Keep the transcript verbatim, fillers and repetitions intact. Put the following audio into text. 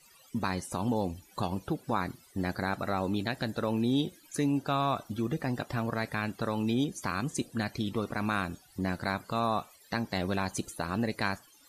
บ่ายสองโมงของทุกวันนะครับเรามีนัดกันตรงนี้ซึ่งก็อยู่ด้วยกันกับทางรายการตรงนี้สามสิบนาทีโดยประมาณนะครับก็ตั้งแต่เวลา สิบสามนาฬิกา